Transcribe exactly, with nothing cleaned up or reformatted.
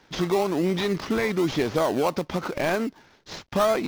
즐거운 웅진 플레이 도시에서 워터파크 앤 스파